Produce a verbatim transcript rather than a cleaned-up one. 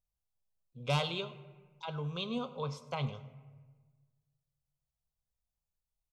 ¿Galio, aluminio o estaño?